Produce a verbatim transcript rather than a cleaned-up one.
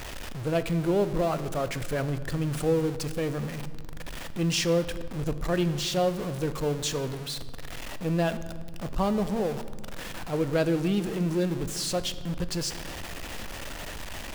that I can go abroad without your family coming forward to favor me. In short, with a parting shove of their cold shoulders, and that, upon the whole, I would rather leave England with such impetus